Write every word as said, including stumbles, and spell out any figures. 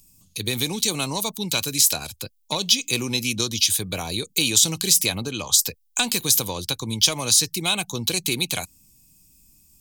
E benvenuti a una nuova puntata di Start. Oggi è lunedì dodici febbraio e io sono Cristiano Dell'Oste. Anche questa volta cominciamo la settimana con tre temi tratti.